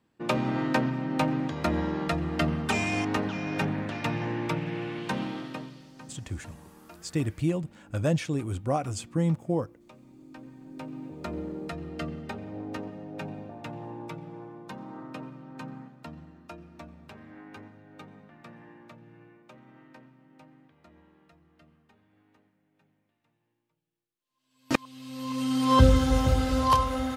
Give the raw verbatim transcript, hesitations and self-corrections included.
Constitutional. State appealed. Eventually, it was brought to the Supreme Court.